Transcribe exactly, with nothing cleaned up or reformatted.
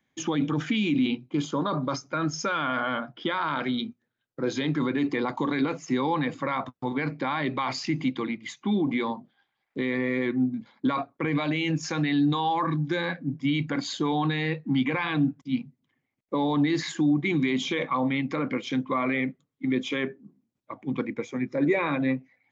suoi profili che sono abbastanza chiari. Per esempio, vedete la correlazione fra povertà e bassi titoli di studio, eh, la prevalenza nel nord di persone migranti, o nel sud invece aumenta la percentuale invece appunto di persone italiane,